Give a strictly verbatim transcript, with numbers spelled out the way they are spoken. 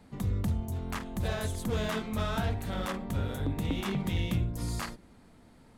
That's where my company meets.